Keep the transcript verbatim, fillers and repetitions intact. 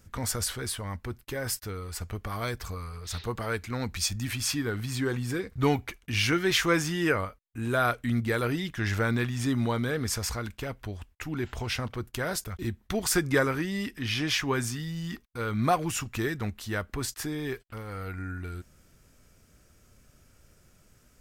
quand ça se fait sur un podcast, ça peut paraître, ça peut paraître long et puis c'est difficile à visualiser. Donc, je vais choisir là une galerie que je vais analyser moi-même et ça sera le cas pour tous les prochains podcasts. Et pour cette galerie, j'ai choisi euh, Marusuke, donc qui a posté euh, le